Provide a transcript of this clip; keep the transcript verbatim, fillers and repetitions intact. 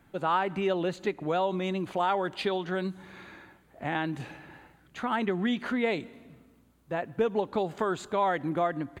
with idealistic, well-meaning flower children and trying to recreate that biblical first garden, Garden of